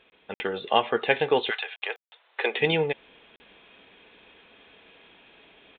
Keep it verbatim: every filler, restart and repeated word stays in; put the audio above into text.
centers offer technical certificates, continuing